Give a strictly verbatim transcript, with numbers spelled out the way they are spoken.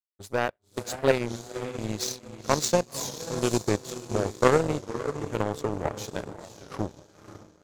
Does that explain these concepts a little bit more thoroughly? You can also watch them. Cool.